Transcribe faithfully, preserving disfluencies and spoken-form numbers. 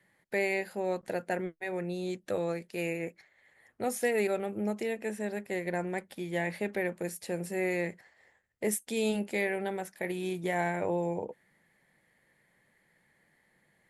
espejo, tratarme bonito, de que, no sé, digo, no, no tiene que ser de que gran maquillaje, pero pues chance skincare, una mascarilla o